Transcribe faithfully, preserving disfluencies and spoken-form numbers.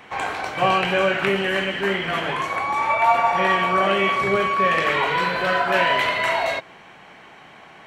Vaughn Miller Junior in the green helmet. And Ronnie Fuente in the dark red.